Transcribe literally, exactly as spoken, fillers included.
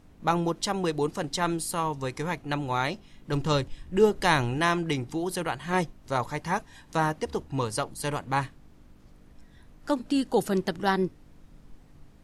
bằng một trăm mười bốn phần trăm so với kế hoạch năm ngoái, đồng thời đưa cảng Nam Đình Vũ giai đoạn hai vào khai thác và tiếp tục mở rộng giai đoạn ba. Công ty cổ phần tập đoàn